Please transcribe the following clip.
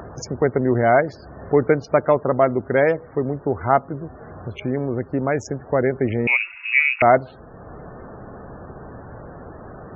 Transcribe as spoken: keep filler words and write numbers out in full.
cinquenta mil reais. Importante destacar o trabalho do CREA, que foi muito rápido. Nós tínhamos aqui mais de cento e quarenta engenheiros.